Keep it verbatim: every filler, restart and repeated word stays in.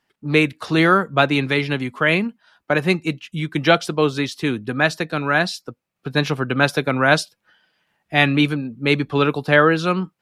made clear by the invasion of Ukraine. But I think it, you can juxtapose these two: domestic unrest, the potential for domestic unrest, and even maybe political terrorism,